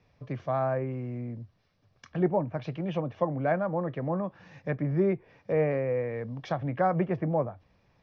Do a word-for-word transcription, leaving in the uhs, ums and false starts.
Spotify. Λοιπόν, θα ξεκινήσω με τη Φόρμουλα ένα μόνο και μόνο επειδή ε, ξαφνικά μπήκε στη μόδα.